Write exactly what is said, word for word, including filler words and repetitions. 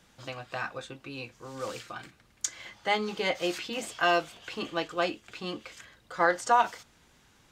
something with that, which would be really fun. Then you get a piece of pink, like light pink cardstock.